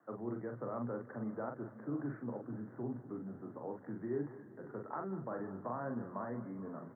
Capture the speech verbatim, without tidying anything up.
Er wurde gestern Abend als Kandidat des türkischen Oppositionsbündnisses ausgewählt. Er tritt an bei den Wahlen im Mai gegen den